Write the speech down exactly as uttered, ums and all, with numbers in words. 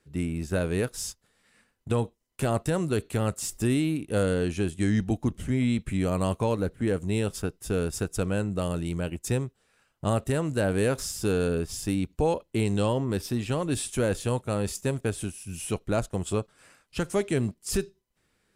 des averses. Donc, en termes de quantité, euh, je, il y a eu beaucoup de pluie, puis il y en a encore de la pluie à venir cette, cette semaine dans les maritimes. En termes d'averses, euh, c'est pas énorme, mais c'est le genre de situation quand un système fait du surplace comme ça. Chaque fois qu'il y a une petite